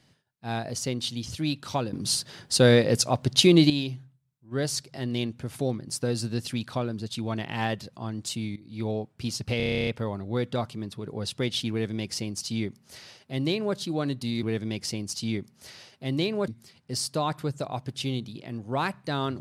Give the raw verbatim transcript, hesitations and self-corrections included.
uh, essentially three columns. So it's opportunity, risk, and then performance. Those are the three columns that you want to add onto your piece of paper, on a Word document, or a spreadsheet, whatever makes sense to you. And then what you want to do, whatever makes sense to you. And then what is start with the opportunity and write down